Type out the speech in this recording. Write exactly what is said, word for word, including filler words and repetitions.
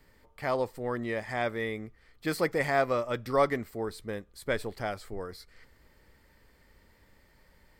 California having, just like they have a, a drug enforcement special task force,